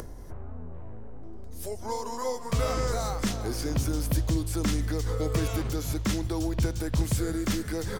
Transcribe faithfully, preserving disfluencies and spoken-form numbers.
Folclorul românesc. Esență în sticluță mică, o peste de secundă, uite-te cum se ridică.